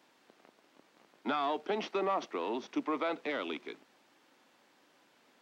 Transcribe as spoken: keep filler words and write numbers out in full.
Now pinch the nostrils to prevent air leakage.